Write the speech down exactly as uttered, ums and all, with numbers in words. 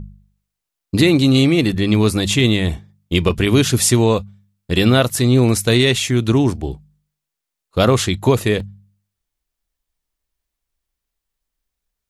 Деньги не имели для него значения, ибо превыше всего Ренар ценил настоящую дружбу, хороший кофе,